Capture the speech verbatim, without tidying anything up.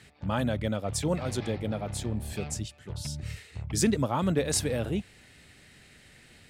Meiner Generation, also der Generation vierzig plus. Wir sind im Rahmen der S W R